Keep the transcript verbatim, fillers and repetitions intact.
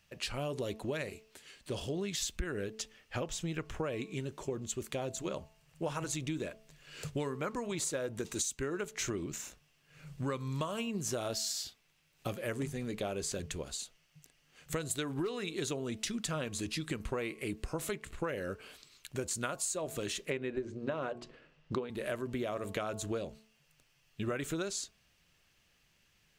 a childlike way, the Holy Spirit helps me to pray in accordance with God's will. Well, how does he do that? Well, remember we said that the Spirit of truth reminds us of everything that God has said to us. Friends, there really is only two times that you can pray a perfect prayer that's not selfish and it is not going to ever be out of God's will. You ready for this?